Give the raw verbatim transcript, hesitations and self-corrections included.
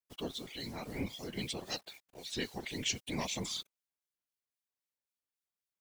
Дутуур зүйлийн арван хоёрын зургаад улсын хурлын гишүүдийн олонх